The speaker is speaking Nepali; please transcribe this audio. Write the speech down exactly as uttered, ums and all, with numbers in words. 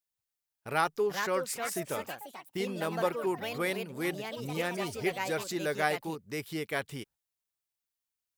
रातो सर्ट्ससित तीन नम्बरको Dwyane Wade Miami Heat jersey लगाएको देखिएका थिए।